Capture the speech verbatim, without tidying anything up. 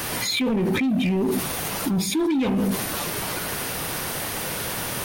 sur le prie-dieu en souriant.